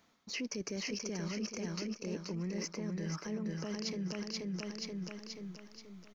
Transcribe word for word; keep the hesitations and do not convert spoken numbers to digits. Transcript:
ensuite été affecté à Rolté au monastère de Ralongpalchen.